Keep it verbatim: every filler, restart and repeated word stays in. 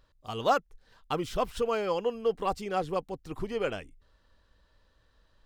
আলবাৎ! আমি সবসময় অনন্য প্রাচীন আসবাবপত্র খুঁজে বেড়াই।